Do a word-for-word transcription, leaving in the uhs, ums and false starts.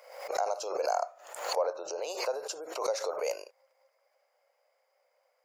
আনা চলবে না। পরে দুজনেই তাদের ছবি প্রকাশ করবেন।